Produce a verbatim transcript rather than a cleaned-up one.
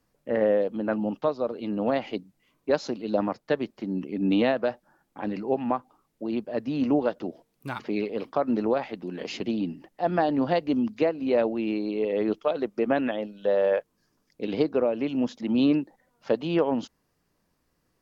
من المنتظر إن واحد يصل إلى مرتبة النيابة عن الأمة ويبقى دي لغته نعم. في القرن الواحد والعشرين. أما أن يهاجم جالية ويطالب بمنع الهجرة للمسلمين فدي عنصر